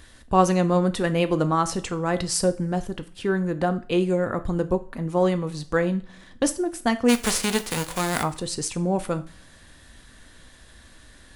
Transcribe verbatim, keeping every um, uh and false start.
Pausing a moment to enable the master to write his certain method of curing the dumb ager upon the book and volume of his brain, Mister McSnagley proceeded to inquire after Sister Morpher.